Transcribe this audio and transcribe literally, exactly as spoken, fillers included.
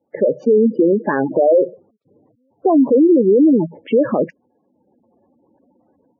可先行返回。但回路一路只好